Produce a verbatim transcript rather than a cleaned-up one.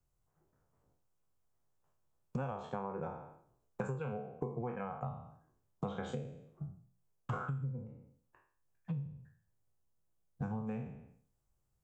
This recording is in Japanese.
ならしかまれだ。そっちも覚えてなかった。もしかして。なるほどね。